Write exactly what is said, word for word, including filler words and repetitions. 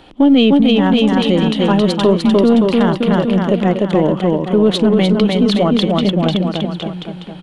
One evening after tea, I was talking to a cat at the back door, who was lamenting his want of timber.